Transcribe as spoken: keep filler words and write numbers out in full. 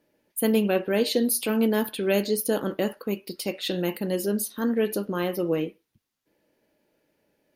sending vibrations strong enough to register on earthquake detection mechanisms hundreds of miles away.